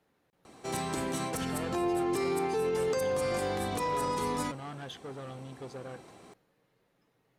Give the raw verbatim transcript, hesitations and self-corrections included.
چنان اشک و زارانی گذرد